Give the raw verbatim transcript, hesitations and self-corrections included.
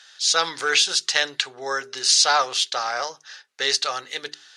Some verses tend toward the Sao style, based on imitation